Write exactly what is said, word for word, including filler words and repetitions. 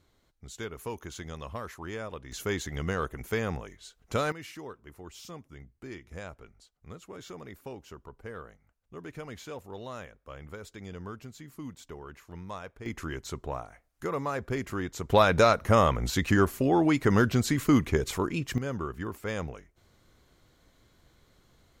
instead of focusing on the harsh realities facing American families. Time is short before something big happens, and that's why so many folks are preparing. They're becoming self-reliant by investing in emergency food storage from My Patriot Supply. Go to my patriot supply dot com and secure four-week emergency food kits for each member of your family.